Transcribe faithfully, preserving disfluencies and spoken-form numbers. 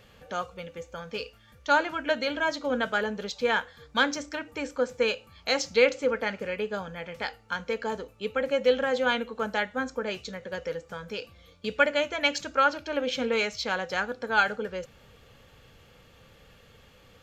Talk వినిపిస్తోంది. టాలీవుడ్ లో దిల్ రాజుకు ఉన్న బలం దృష్ట్యా మంచి స్క్రిప్ట్ తీసుకొస్తే ఎస్ డేట్స్ ఇవ్వడానికి రెడీగా ఉన్నాడట. అంతేకాదు ఇప్పటికే దిల్ రాజు ఆయనకు కొంత అడ్వాన్స్ కూడా ఇచ్చినట్టుగా తెలుస్తోంది. ఇప్పటికైతే నెక్స్ట్ ప్రాజెక్టుల విషయంలో ఎస్ చాలా జాగ్రత్తగా అడుగులు వేస్తారు.